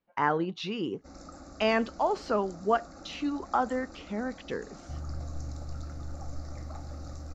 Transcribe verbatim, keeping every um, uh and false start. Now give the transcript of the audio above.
Ali G, and also what two other characters?